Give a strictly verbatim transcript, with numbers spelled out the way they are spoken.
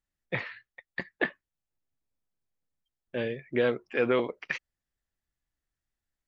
ايوه جامد يا دوبك.